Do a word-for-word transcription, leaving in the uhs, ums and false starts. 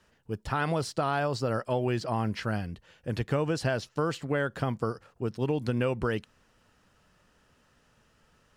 with timeless styles that are always on trend. And Tecovas has first wear comfort with little to no break.